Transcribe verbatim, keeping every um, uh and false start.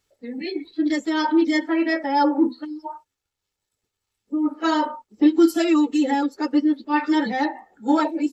फिर भी जैसे आदमी जैसा ही रहता है, उसका उसका बिल्कुल सही होगी है, उसका बिजनेस पार्टनर है वो इस